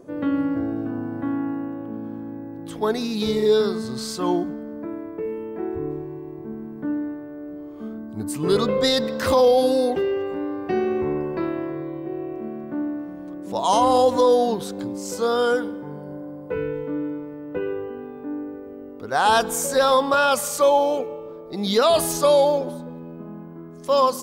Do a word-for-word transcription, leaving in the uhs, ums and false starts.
Twenty years or so, and it's a little bit cold for all those concerned, but I'd sell my soul and your souls for